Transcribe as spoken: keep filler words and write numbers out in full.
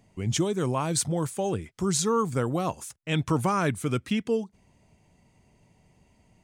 to enjoy their lives more fully, preserve their wealth, and provide for the people